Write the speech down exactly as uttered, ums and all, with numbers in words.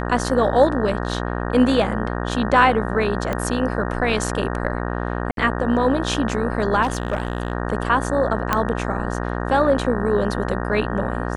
As to the old witch, in the end, she died of rage at seeing her prey escape her, and at the moment she drew her last breath, the castle of Albatroz fell into ruins with a great noise.